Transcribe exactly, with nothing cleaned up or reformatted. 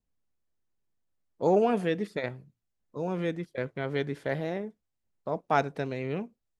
Ou uma veia de ferro. Ou uma veia de ferro, porque uma veia de ferro é topada também, viu?